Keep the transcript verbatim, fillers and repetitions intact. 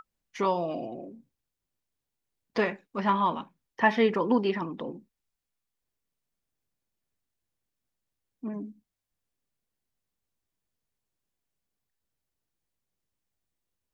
种，对，我想好了，它是一种陆地上的动物。嗯，